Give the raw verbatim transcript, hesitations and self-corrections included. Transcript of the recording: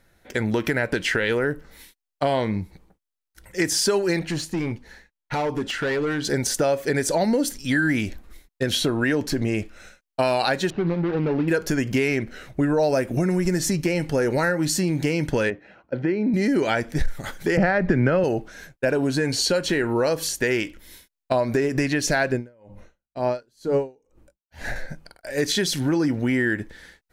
and looking at the trailer, um, it's so interesting how the trailers and stuff, and it's almost eerie and surreal to me. Uh, I just remember in the lead up to the game, we were all like, when are we going to see gameplay? Why aren't we seeing gameplay? They knew, I th- they had to know that it was in such a rough state. Um, they, they just had to know. Uh, so it's just really weird